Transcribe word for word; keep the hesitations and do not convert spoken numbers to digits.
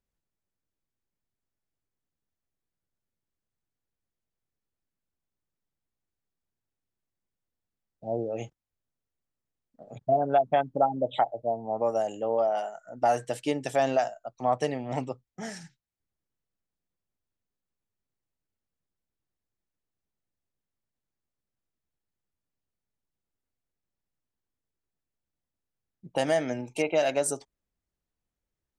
ايوه ايوه. فعلا، لا فعلا طلع عندك حق في الموضوع ده، اللي هو بعد التفكير انت فعلا لا اقنعتني بالموضوع. تمام، من كده كده الاجازه